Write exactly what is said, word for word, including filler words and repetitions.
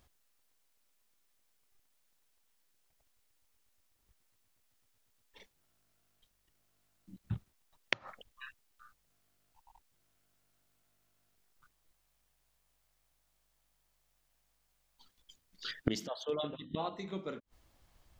Mi sta solo antipatico perché